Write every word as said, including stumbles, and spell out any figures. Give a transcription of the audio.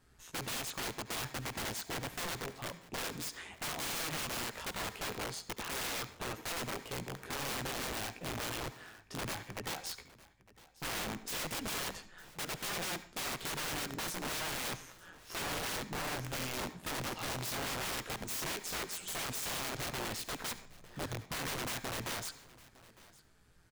the gas grid, the back of the gas grid, the Thunderbolt hub lives, and all I have are a couple of cables, the power, the Thunderbolt cable coming down the back and running to the back of the desk. Um, so I did that, but the Thunderbolt uh, cable wasn't long enough for one of the Thunderbolt hubs so I couldn't see it, so it's sort of sitting on top of my speaker, mm-hmm. back on my desk.